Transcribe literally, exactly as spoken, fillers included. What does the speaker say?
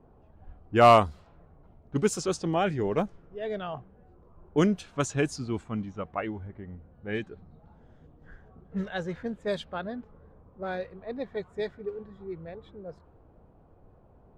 Ja, du bist das erste Mal hier, oder? Ja, genau. Und was hältst du so von dieser Biohacking-Welt? Also ich finde es sehr spannend, weil im Endeffekt sehr viele unterschiedliche Menschen das